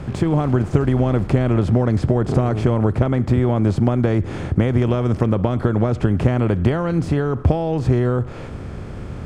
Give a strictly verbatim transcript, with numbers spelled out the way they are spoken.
two hundred thirty-one of Canada's morning sports talk show, and we're coming to you on this Monday, May the eleventh, from the bunker in Western Canada. Darren's here, Paul's here.